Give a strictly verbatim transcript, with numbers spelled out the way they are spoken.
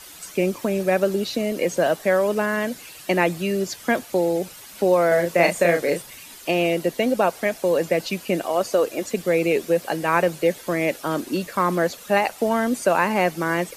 Skin Queen Revolution. It's an apparel line, and I use Printful for that service. And the thing about Printful is that you can also integrate it with a lot of different um, e-commerce platforms. So I have mine